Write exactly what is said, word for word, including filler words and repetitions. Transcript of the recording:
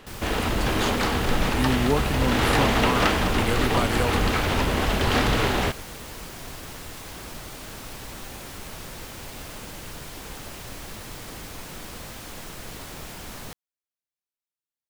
You're working on the front line with everybody else.